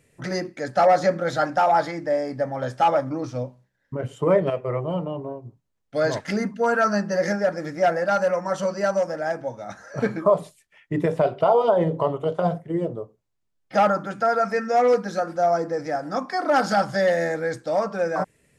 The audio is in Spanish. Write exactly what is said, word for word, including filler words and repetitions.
clip que estaba siempre saltaba así y te, y te molestaba incluso. Me suena, pero no, no, no. Pues No. Clipo era una inteligencia artificial, era de lo más odiado de la época. Hostia. Y te saltaba en- cuando tú estabas escribiendo. Claro, tú estabas haciendo algo y te saltaba y te decía, ¿no querrás hacer esto otro? Y decía,